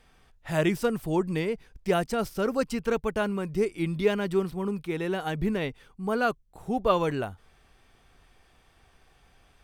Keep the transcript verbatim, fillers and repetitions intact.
Harrison फोर्डने त्याच्या सर्व चित्रपटांमध्ये इंडियाना जोन्स म्हणून केलेला अभिनय मला खूप आवडला.